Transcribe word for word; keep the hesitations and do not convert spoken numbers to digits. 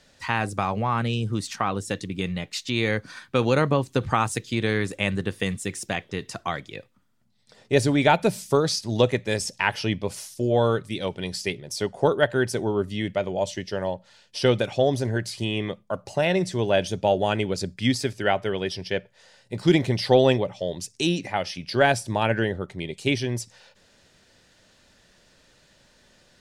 Taz Balwani, whose trial is set to begin next year. But what are both the prosecutors and the defense expected to argue? Yeah, so we got the first look at this actually before the opening statement. So court records that were reviewed by the Wall Street Journal showed that Holmes and her team are planning to allege that Balwani was abusive throughout their relationship, including controlling what Holmes ate, how she dressed, monitoring her communications.